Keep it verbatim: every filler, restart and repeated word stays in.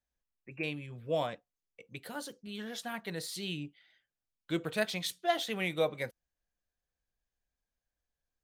the game you want, because you're just not going to see good protection, especially when you go up against